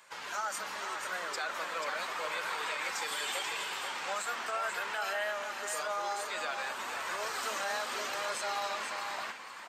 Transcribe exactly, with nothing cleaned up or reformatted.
हाँ सर इतना ही चार पंद्रह ऑर्डर कॉरियर में हो जाएंगे छः बजे तक। मौसम थोड़ा ठंडा है और दूसरा जा रहे हैं लोग जो है अपने थोड़ा सा